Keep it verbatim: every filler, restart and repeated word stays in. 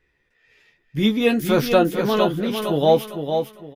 Vivian verstand immer noch nicht, worauf, worauf, worauf